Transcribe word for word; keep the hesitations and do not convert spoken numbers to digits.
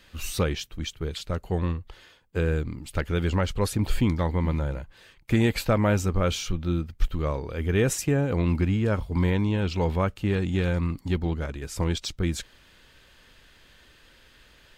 do sexto, isto é, está com uh, está cada vez mais próximo do fim, de alguma maneira. Quem é que está mais abaixo de, de Portugal? A Grécia, a Hungria, a Roménia, a Eslováquia e a, e a Bulgária. São estes países.